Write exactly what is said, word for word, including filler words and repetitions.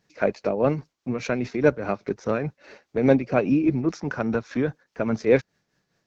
dauern und wahrscheinlich fehlerbehaftet sein. Wenn man die K I eben nutzen kann dafür, kann man sehr